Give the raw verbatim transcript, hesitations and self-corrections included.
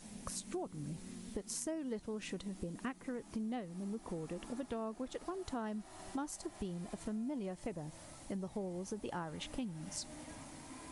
extraordinary that so little should have been accurately known and recorded of a dog which at one time must have been a familiar figure in the halls of the Irish kings.